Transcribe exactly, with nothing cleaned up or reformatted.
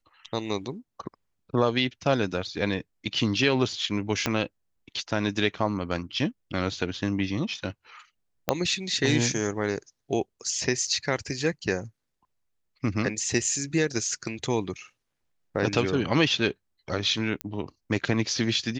Anladım. Klavye iptal edersin. Yani ikinciyi alırsın. Şimdi boşuna iki tane direkt alma bence. Yani tabii senin bileceğin işte. Ama şimdi şey Ee, düşünüyorum, hani o ses çıkartacak ya. hı hı. Hani sessiz bir yerde sıkıntı olur Ya tabii bence tabii o. ama işte yani şimdi bu mekanik switch